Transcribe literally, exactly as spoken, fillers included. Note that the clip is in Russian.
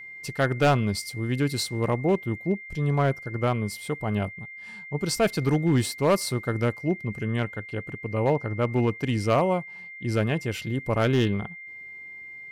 как данность. Вы ведете свою работу, и клуб принимает как данность, все понятно. Но представьте другую ситуацию, когда клуб, например, как я преподавал, когда было три зала, и занятия шли параллельно.